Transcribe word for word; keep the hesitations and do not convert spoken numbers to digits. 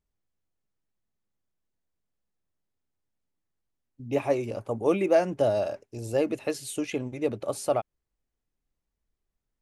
دي حقيقة. طب قول لي بقى انت، ازاي بتحس السوشيال ميديا بتأثر